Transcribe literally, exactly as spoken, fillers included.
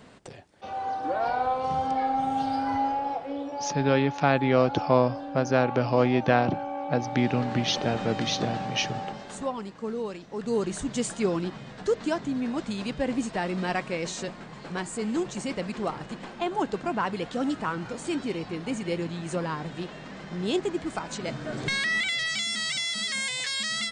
صدای فریادها و ضربه های در از بیرون بیشتر و بیشتر میشد. Suoni, colori, odori, suggestioni, tutti ottimi motivi per visitare Marrakech. Ma se non ci siete abituati, è molto probabile che ogni tanto sentirete il desiderio di isolarvi. Niente di più facile.